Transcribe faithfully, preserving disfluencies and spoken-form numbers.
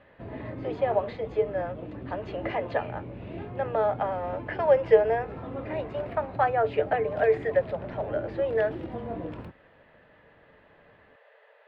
所以现在王世坚呢，行情看涨啊。那么呃，柯文哲呢，他已经放话要选二零二四的总统了，所以呢。